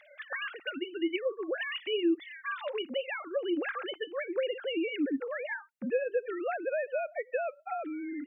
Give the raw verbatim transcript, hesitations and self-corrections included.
But if you were wax you, always make out really well. It's a great way to clean your inventory out. This is the line that I picked up. Um,